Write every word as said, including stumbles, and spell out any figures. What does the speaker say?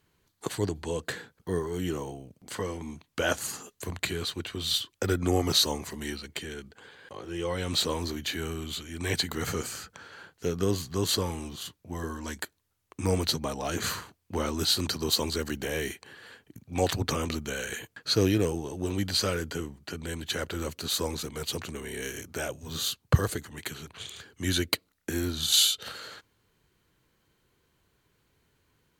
for the book, or, you know, from Beth from Kiss, which was an enormous song for me as a kid. Uh, the R E M songs that we chose, Nancy Griffith, the, those those songs were like moments of my life where I listened to those songs every day, multiple times a day. So, you know, when we decided to, to name the chapters after songs that meant something to me, it, that was perfect for me, because music is